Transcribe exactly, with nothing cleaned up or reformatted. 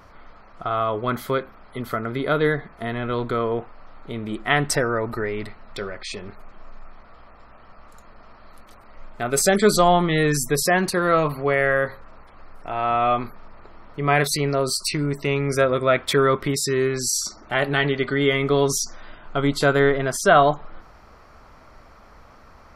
uh, one foot in front of the other, and it'll go in the anterograde direction. Now the centrosome is the center of where um, you might have seen those two things that look like churro pieces at ninety degree angles of each other in a cell.